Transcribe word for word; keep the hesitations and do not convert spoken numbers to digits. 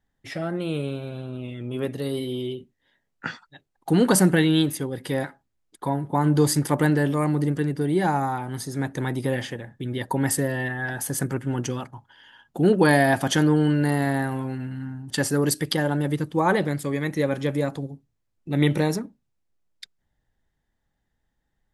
dieci anni mi vedrei comunque sempre all'inizio perché con- quando si intraprende il ramo dell'imprenditoria non si smette mai di crescere, quindi è come se sei sempre il primo giorno. Comunque facendo un, eh, un- cioè se devo rispecchiare la mia vita attuale, penso ovviamente di aver già avviato la mia impresa